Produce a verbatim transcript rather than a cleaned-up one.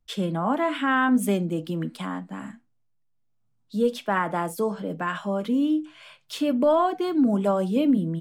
کنار هم زندگی می‌کردند. یک بعد از ظهر بهاری که باد ملایمی